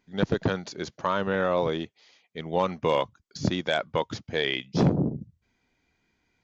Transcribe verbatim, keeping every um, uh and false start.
significance is primarily in one book, see that book's page.